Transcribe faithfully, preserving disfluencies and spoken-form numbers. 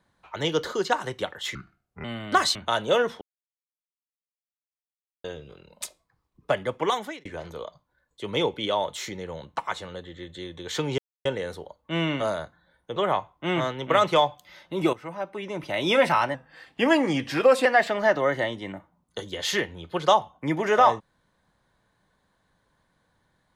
打那个特价的点儿去。嗯，那行啊，你要是普，嗯、呃，本着不浪费的原则，就没有必要去那种大型的这这这这个生鲜连锁。嗯嗯。有多少？嗯，你不让挑，你有时候还不一定便宜，因为啥呢？因为你知道现在生菜多少钱一斤呢？也是，你不知道，你不知道。